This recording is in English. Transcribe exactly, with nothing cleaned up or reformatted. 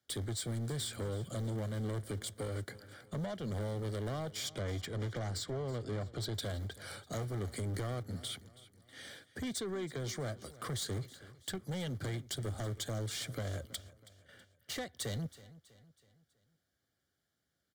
To between this hall and the one in Ludwigsburg, a modern hall with a large stage and a glass wall at the opposite end, overlooking gardens. Peter Rieger's rep, Chrissy, took me and Pete to the Hotel Schwert. Checked in.